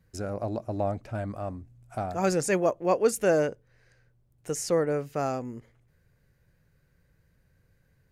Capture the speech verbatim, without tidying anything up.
A, a, a long time. Um, uh, I was going to say, what what was the the sort of um,